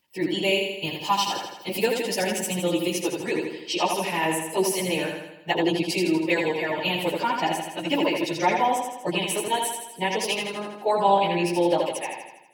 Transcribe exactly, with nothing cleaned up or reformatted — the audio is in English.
through eBay and Poshmark. And if you go to the Starting Sustainability Facebook group, she also has posts in there that will link you to Bearable Apparel and for the contest of the giveaways, which is dry balls, organic silk nuts, natural stain remover, core ball, and reusable delicates bag.